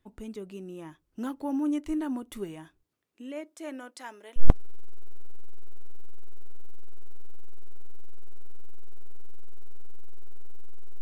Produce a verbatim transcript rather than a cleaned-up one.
Openjogi niya, ng'a kuomu nyithinda motweya? Lete notamre.